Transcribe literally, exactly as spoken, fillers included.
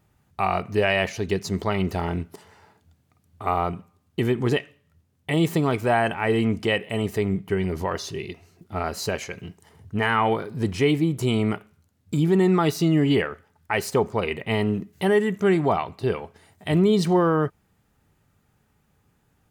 uh, did I actually get some playing time. Uh, if it was anything like that, I didn't get anything during the varsity uh, session. Now, the J V team, even in my senior year, I still played, and, and I did pretty well, too. And these were